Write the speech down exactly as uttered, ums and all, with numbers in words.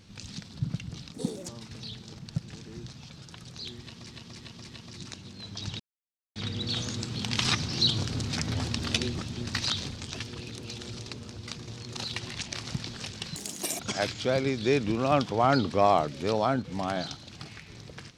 Actually, they do not want God, they want Maya.